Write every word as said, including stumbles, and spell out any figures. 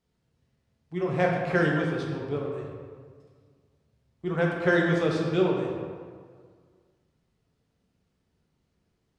We don't have to carry with us mobility. We don't have to carry with us ability.